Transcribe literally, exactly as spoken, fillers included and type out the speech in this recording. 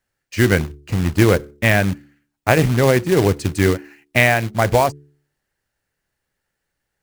Joubin, can you do it? And I had no idea what to do. And my boss